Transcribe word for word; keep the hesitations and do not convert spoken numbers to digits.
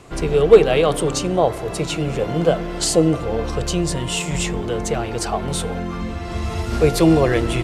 这个未来要做经贸府这群人的生活和精神需求的这样一个场所，为中国人去